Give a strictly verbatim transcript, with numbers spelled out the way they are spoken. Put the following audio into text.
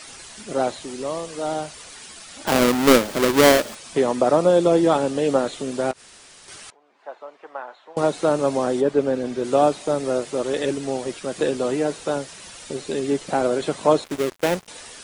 رسولان و ائمه، حالا یا پیامبران الهی یا ائمه معصومین، در کسانی که معصوم هستن و مؤید من عند الله هستن و دارای علم و حکمت الهی هستن، یک پرورش خاصی داشتن.